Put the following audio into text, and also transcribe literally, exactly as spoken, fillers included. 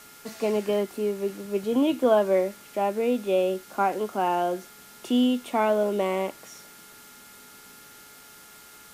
It's gonna go to Virginia Glover, Strawberry J, Cotton Clouds, T. Charlo Max,